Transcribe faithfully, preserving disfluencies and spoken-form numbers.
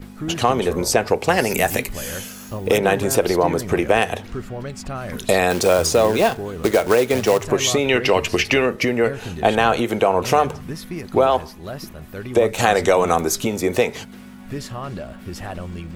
communism, central planning ethic in nineteen seventy-one was pretty bad. And uh, so, yeah, we got Reagan, George Bush Senior, George Bush Junior, and now even Donald Trump. Well, they're kind of going on this Keynesian thing. This Honda has had only